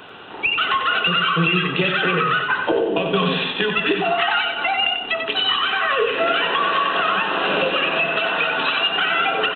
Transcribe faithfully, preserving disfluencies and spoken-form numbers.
We need to get rid of those stupid...